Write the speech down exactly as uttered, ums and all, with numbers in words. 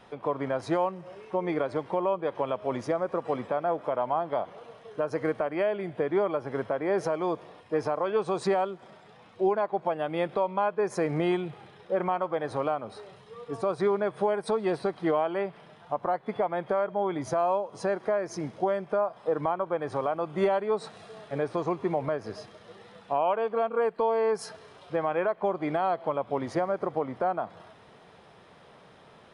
En coordinación con Migración Colombia, con la Policía Metropolitana de Bucaramanga, la Secretaría del Interior, la Secretaría de Salud, Desarrollo Social, un acompañamiento a más de seis mil hermanos venezolanos. Esto ha sido un esfuerzo y esto equivale a prácticamente haber movilizado cerca de cincuenta hermanos venezolanos diarios en estos últimos meses. Ahora el gran reto es, de manera coordinada con la Policía Metropolitana,